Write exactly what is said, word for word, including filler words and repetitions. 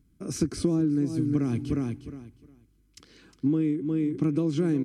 сексуальность в браке. Мы, мы продолжаем